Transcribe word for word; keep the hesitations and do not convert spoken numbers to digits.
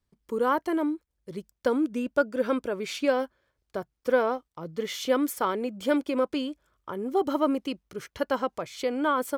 पुरातनं रिक्तं दीपगृहं प्रविश्य, तत्र अदृश्यं सान्निध्यं किमपि अन्वभवमिति पृष्ठतः पश्यन् आसम्।